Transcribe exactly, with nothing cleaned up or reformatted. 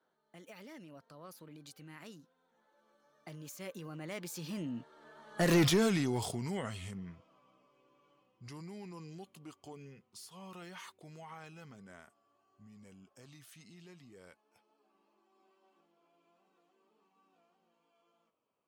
الإعلام والتواصل الاجتماعي، النساء وملابسهن، الرجال وخنوعهم. جنون مطبق صار يحكم عالمنا من الألف إلى الياء.